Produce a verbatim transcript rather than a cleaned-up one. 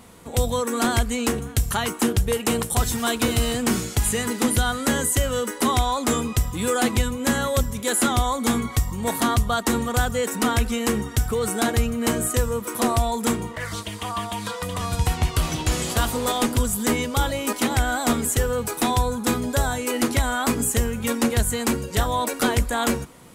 O'g'irlading, qaytib bergin, qochmagin. Sen go'zalni sevib qoldim, yuragimni o'tga soldim. Muhabbatim rad etmagin, ko'zlaringni sevib qoldim. Shahlo ko'zli malikam, sevib qoldim da erkam. Sevgimga sen javob qaytar.